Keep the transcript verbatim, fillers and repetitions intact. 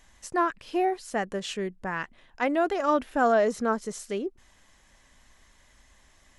"Snack here," said the shrewd Bat. "I know the old fellow is not asleep."